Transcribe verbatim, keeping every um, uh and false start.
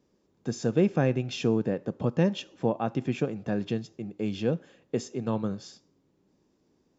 the survey findings show that the potential for artificial intelligence in Asia is enormous